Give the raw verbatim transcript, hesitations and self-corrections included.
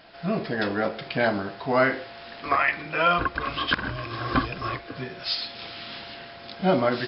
I don't think I've got the camera quite lined up. I'm just going to get like this. That might be